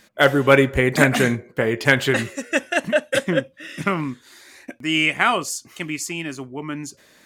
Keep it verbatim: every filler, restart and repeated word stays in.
Everybody pay attention. Pay attention. The house can be seen as a woman's